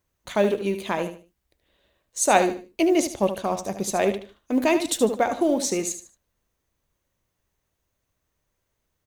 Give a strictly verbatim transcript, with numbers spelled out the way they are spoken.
co dot U K. So, in this podcast episode, I'm going to talk about horses.